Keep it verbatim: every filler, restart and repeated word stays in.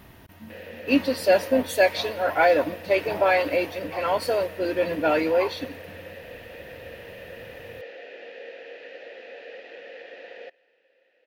Each assessment section or item taken by an agent can also include an evaluation.